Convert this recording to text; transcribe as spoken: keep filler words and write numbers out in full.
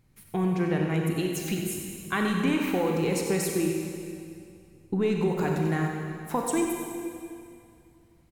one hundred ninety-eight feet and e dey for the expressway wey go Kaduna for twenty